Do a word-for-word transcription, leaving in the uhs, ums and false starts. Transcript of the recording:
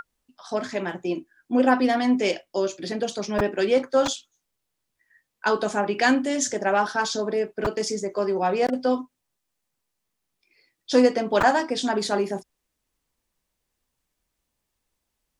Jorge Martín. Muy rápidamente os presento estos nueve proyectos. Autofabricantes, que trabaja sobre prótesis de código abierto. Soy de temporada, que es una visualización